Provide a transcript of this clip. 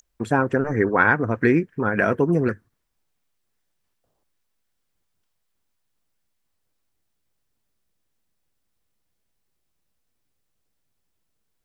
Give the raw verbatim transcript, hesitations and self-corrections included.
làm sao cho nó hiệu quả và hợp lý mà đỡ tốn nhân lực.